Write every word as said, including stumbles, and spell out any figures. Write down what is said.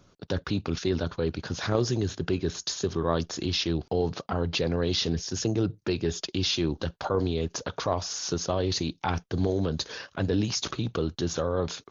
that people feel that way, because housing is the biggest civil rights issue of our generation. It's the single biggest issue that permeates across society at the moment, and the least people deserve